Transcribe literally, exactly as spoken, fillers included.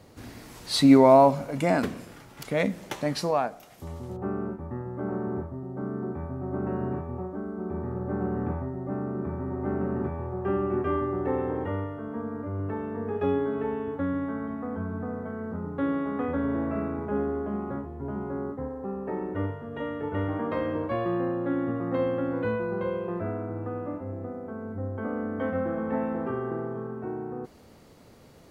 See you all again. Okay? Thanks a lot.